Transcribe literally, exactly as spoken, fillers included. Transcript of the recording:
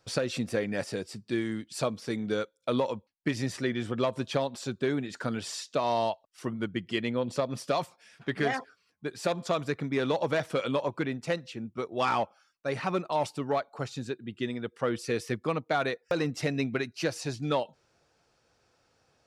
conversation today, Netta, to do something that a lot of business leaders would love the chance to do, and it's kind of start from the beginning on some stuff, because yeah. sometimes there can be a lot of effort, a lot of good intention, but wow, they haven't asked the right questions at the beginning of the process. They've gone about it well intending, but it just has not